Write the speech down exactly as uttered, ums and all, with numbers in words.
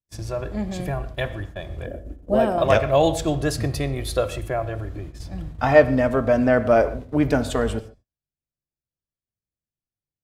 pieces of it. Mm-hmm. She found everything there. Wow. Like, like yep. an old school discontinued stuff, she found every piece. I have never been there, but we've done stories with